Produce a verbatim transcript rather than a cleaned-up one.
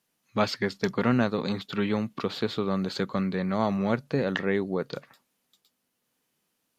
Vázquez de Coronado instruyó un proceso donde se condenó a muerte al rey Wrethon.